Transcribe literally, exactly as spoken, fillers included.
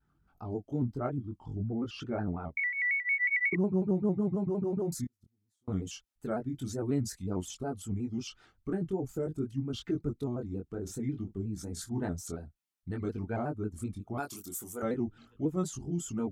Ao contrário de que rumores chegaram a... Não, não, não, não, não, não, não, não, não, não. Terá dito Zelensky aos Estados Unidos perante a oferta de uma escapatória para sair do país em segurança. Na madrugada de vinte e quatro de fevereiro, o avanço russo na